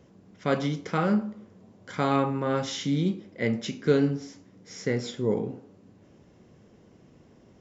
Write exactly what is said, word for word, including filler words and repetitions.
Fajitas Kamameshi and Chicken Casserole